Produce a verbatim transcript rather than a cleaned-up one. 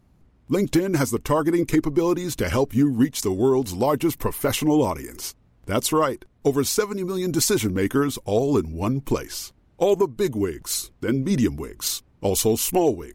LinkedIn has the targeting capabilities to help you reach the world's largest professional audience. That's right. Over seventy million decision makers all in one place. All the big wigs, then medium wigs, also small wigs.